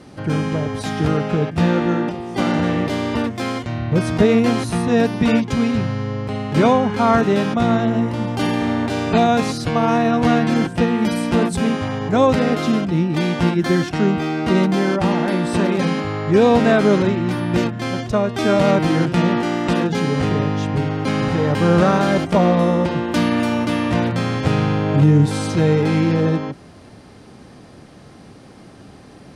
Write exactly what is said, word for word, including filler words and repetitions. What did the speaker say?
Webster could never find what's being said between your heart and mine. The smile on your face lets me know that you need me. There's truth in your eyes saying you'll never leave me. The touch of your hand says you'll catch me if ever I fall. You say it